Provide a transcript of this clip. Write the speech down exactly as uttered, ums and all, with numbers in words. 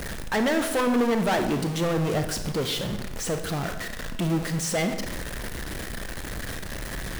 "I now formally invite you to join the expedition," said Clark. "Do you consent?"